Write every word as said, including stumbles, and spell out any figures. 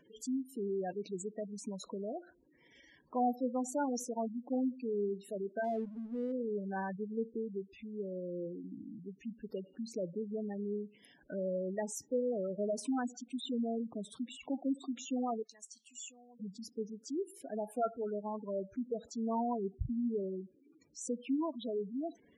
et avec les établissements scolaires. Quand en faisant ça, on s'est rendu compte qu'il ne fallait pas oublier, et on a développé depuis, euh, depuis peut-être plus la deuxième année euh, l'aspect euh, relation institutionnelle, co-construction avec l'institution du dispositif, à la fois pour le rendre plus pertinent et plus euh, secure, j'allais dire.